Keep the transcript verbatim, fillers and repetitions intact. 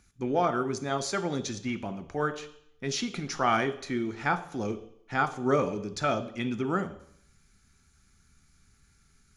The water was now several inches deep on the porch, and she contrived to half float, half row the tub into the room.